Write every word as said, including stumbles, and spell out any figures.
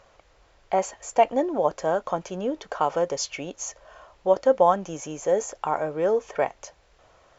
as stagnant water continue to cover the streets waterborne diseases are a real threat